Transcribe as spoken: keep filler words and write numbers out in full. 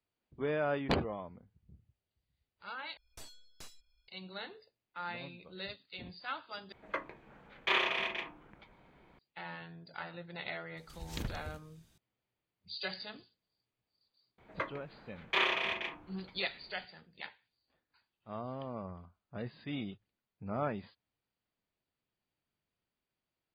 Where are you from? I England. I London. live in South London, and I live in an area called um, Streatham. Streatham. Mm-hmm. Yeah, Streatham. Yeah. Ah, I see. Nice.